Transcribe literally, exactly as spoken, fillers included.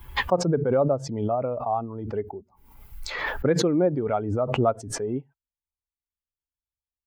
față de perioada similară a anului trecut. Prețul mediu realizat la țiței